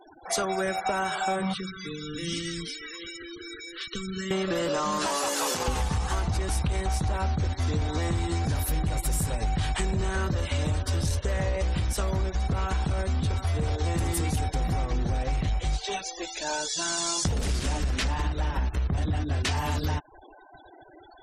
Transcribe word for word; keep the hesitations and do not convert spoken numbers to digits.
So if I hurt your feelings, don't blame it on me. I just can't stop the feeling. Nothing else to say, and now they're here to stay. So if I hurt your feelings, don't take it the wrong way. It's just because I'm la la la la la la la la.